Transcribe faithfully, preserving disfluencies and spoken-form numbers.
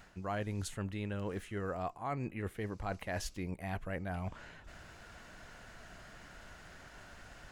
Writings from Dino. If you're uh, on your favorite podcasting app right now,